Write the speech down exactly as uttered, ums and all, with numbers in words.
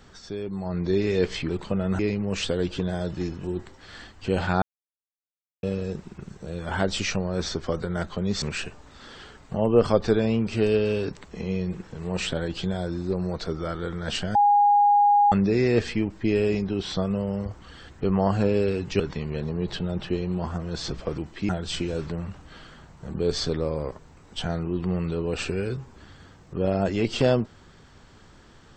سه مانده فیول کننده این مشترکی نردید بود که هر هرچی شما استفاده نکنید میشه. ما به خاطر اینکه این مشترکین عزیز و متضرر نشن مانده اف یو پی این دوستان رو به ماه جادیم، یعنی میتونن توی این ماه هم استفاده پی هرچی از اون به اصطلاح چند روز مونده باشه. و یکی هم